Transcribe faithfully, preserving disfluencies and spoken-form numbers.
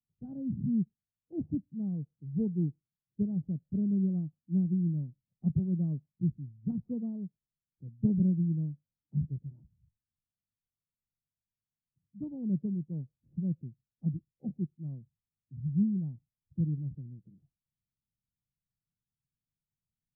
starejší ochutnal vodu, ktorá sa premenila na víno a povedal, ty si zachoval to dobré víno až do teraz. Dovolme tomuto svetu, aby ochutnal z vína, ktorý je v našom vnútri.